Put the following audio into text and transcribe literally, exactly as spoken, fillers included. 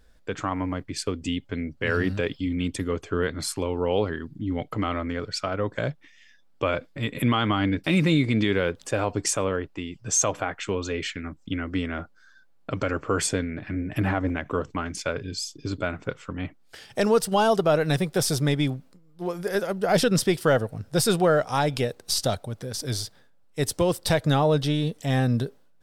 the trauma might be so deep and buried mm-hmm. that you need to go through it in a slow roll, or you, you won't come out on the other side okay. But in my mind, anything you can do to to help accelerate the the self-actualization of, you know, being a, a better person and, and having that growth mindset is is a benefit for me. And what's wild about it, and I think this is maybe, I shouldn't speak for everyone. This is where I get stuck with this, is it's both technology and